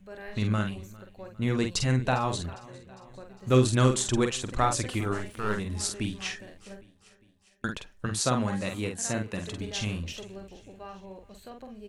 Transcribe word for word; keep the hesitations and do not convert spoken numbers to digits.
me money, nearly ten thousand, those notes to which the prosecutor referred in his speech, from someone that he had sent them to be changed.